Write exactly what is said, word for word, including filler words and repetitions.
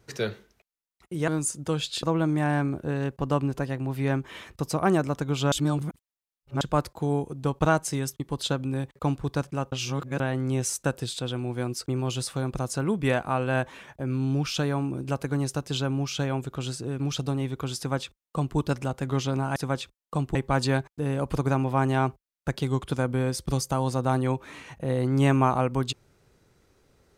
Ty. Ja więc dość problem miałem y, podobny, tak jak mówiłem, to co Ania, dlatego że miałem w przypadku do pracy jest mi potrzebny komputer, dlatego że niestety, szczerze mówiąc, mimo że swoją pracę lubię, ale muszę ją, dlatego niestety, że muszę ją wykorzysty- muszę do niej wykorzystywać komputer, dlatego że na iPadzie y, oprogramowania takiego, które by sprostało zadaniu, y, nie ma albo